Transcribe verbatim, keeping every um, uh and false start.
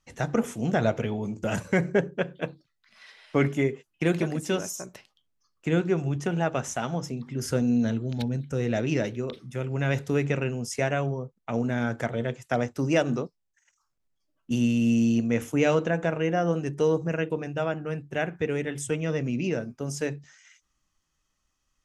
Está profunda la pregunta. Porque creo que Creo que sí, muchos, bastante. creo que muchos la pasamos incluso en algún momento de la vida. Yo, yo alguna vez tuve que renunciar a, u- a una carrera que estaba estudiando y me fui a otra carrera donde todos me recomendaban no entrar, pero era el sueño de mi vida. Entonces,